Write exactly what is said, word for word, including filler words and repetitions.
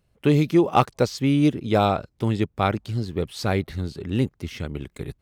تُہۍ ہیٚکِو اکھ تصویر یا تُہنٛزِ پارکہِ ہٕنٛز ویب سائٹہِ ہٕنٛز لنک تہِ شٲمِل کٔرِتھ۔